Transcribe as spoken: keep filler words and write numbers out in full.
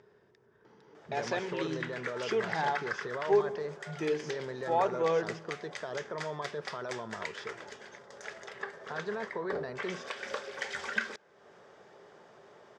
Assembly should have put this forward. સાંસ્કૃતિક કાર્યક્રમો માટે ફાળવવામાં આવશે. આજના કોવિડ નાઇન્ટીન